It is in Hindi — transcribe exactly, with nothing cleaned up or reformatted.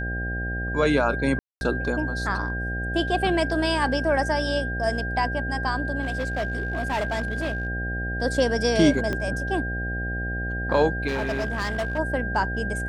वही यार कहीं चलते हैं मस्त। हाँ ठीक है, फिर मैं तुम्हें अभी थोड़ा सा ये निपटा के अपना काम तुम्हें मैसेज करती हूँ साढ़े पाँच बजे, तो छह बजे मिलते हैं, ठीक है? ओके, ध्यान रखो, फिर बाकी डिस्कस